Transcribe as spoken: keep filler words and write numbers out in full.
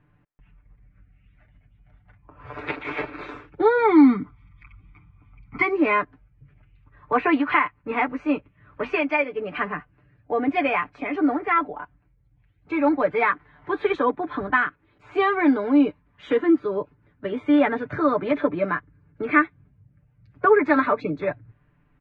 嗯，真甜。我说一块，你还不信？我现摘的给你看看。我们这个呀，全是农家果，这种果子呀，不催熟不膨大，鲜味浓郁，水分足，维 C 呀那是特别特别满。你看，都是这样的好品质。